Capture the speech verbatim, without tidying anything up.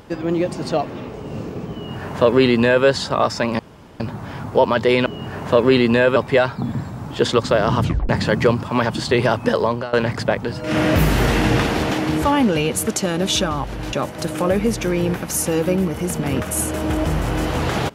When you get to the top? Felt really nervous. I was thinking, what am I doing? Felt really nervous up here. Just looks like I have an extra jump. I might have to stay here a bit longer than expected. Finally, it's the turn of Sharp. Job to follow his dream of serving with his mates.